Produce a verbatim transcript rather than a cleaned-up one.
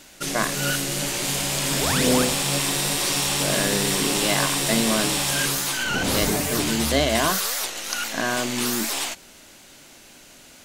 track. So yeah, if anyone's getting something there, um,